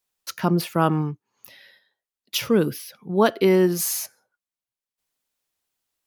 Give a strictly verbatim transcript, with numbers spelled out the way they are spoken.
comes from truth. What is